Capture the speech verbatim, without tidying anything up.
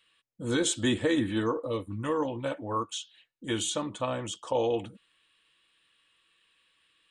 This behavior of neural networks is sometimes called